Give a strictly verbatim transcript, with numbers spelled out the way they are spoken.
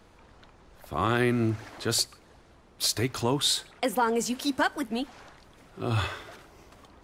Fine. Just stay close. As long as you keep up with me. Uh...